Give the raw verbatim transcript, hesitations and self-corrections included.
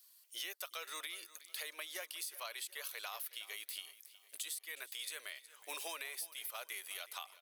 یہ تقرری تیمیہ کی سفارش کے خلاف کی گئی تھی، جس کے نتیجے میں انہوں نے استعفیٰ دے دیا تھا۔